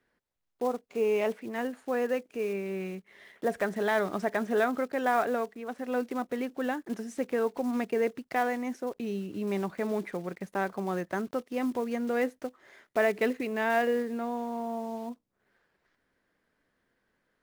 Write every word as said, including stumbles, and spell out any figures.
porque al final fue de que las cancelaron, o sea, cancelaron creo que la, lo que iba a ser la última película, entonces se quedó como, me quedé picada en eso y, y me enojé mucho porque estaba como de tanto tiempo viendo esto para que al final no,